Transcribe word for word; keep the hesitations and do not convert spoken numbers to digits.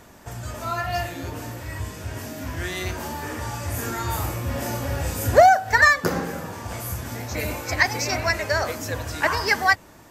Woo! Come on! I think she had one to go. I think you have one.